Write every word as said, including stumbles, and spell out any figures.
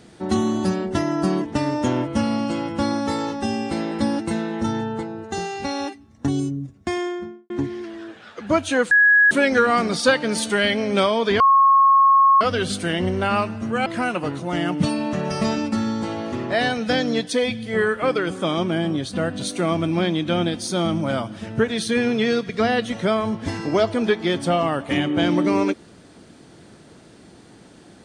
Put your finger on the second string, no, the other string, now grab kind of a clamp. And then you take your other thumb and you start to strum, and when you done it some, well, pretty soon you'll be glad you come. Welcome to Guitar Camp, and we're gonna